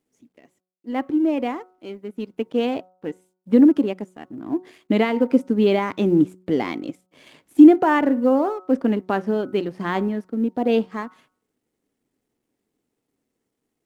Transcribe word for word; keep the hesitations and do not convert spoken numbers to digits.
Citas. La primera es decirte que, pues, yo no me quería casar, ¿no? No era algo que estuviera en mis planes. Sin embargo, pues con el paso de los años con mi pareja,